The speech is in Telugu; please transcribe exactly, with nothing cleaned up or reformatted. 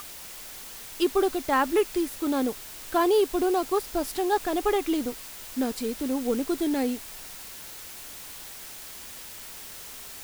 ఇప్పుడొక టాబ్లెట్ తీసుకున్నాను, కానీ ఇప్పుడు నాకు స్పష్టంగా కనపడట్లేదు. నా చేతులు వణుకుతున్నాయి.